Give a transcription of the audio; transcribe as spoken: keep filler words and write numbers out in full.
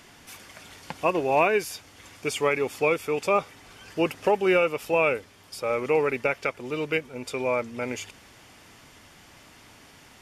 Otherwise, this radial flow filter would probably overflow. So it already backed up a little bit until I managed